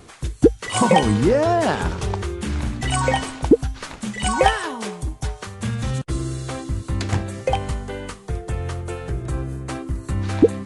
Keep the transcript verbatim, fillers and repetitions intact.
Oh, yeah! Wow!